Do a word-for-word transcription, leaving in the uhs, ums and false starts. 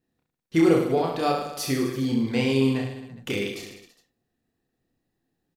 He would have walked up to the main gate.